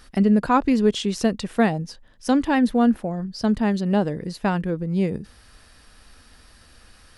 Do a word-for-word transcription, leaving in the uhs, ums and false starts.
and in the copies which she sent to friends, sometimes one form, sometimes another, is found to have been used.